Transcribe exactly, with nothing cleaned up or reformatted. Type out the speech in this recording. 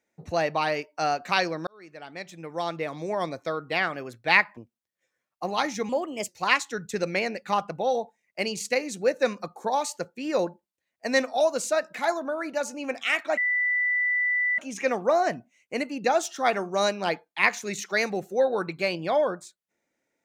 play by uh, Kyler Murray that I mentioned to Rondale Moore on the third down. It was back. Elijah Molden is plastered to the man that caught the ball, and he stays with him across the field. And then all of a sudden, Kyler Murray doesn't even act like he's going to run. And if he does try to run, like actually scramble forward to gain yards,